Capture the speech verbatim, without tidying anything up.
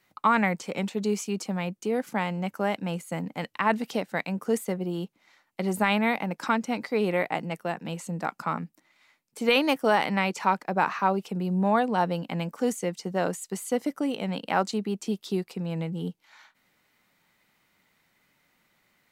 honored to introduce you to my dear friend, Nicolette Mason, an advocate for inclusivity, a designer and a content creator at nicolette mason dot com. Today, Nicolette and I talk about how we can be more loving and inclusive to those specifically in the L G B T Q community.